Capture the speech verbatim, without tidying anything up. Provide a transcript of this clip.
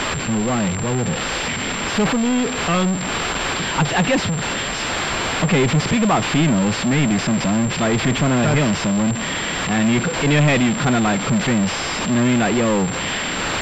So why? What would it? So for me, um, I, th- I guess, okay, if you speak about females, maybe sometimes, like if you're trying to hit on someone, and you in your head you kind of like convince, you know what I mean, like, yo,